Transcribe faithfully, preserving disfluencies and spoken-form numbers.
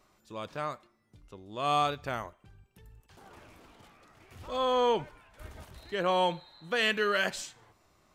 It's a lot of talent. It's a lot of talent. Oh! Get home. Van Der Esch.